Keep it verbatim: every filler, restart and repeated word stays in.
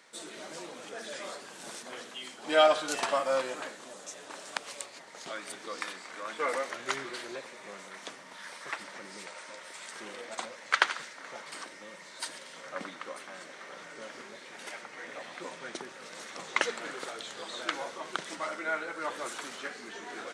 Yeah, I'll have to do the back there, yeah. Oh, he's got you. Sorry about that. Move the electric line there. Fucking twenty minutes. Oh, we've got a hand. I've got a very good one. I'll come back every now and every afternoon, just inject me.